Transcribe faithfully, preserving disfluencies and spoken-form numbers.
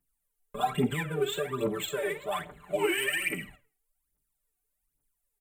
I can give them a signal that we're safe, like, wait!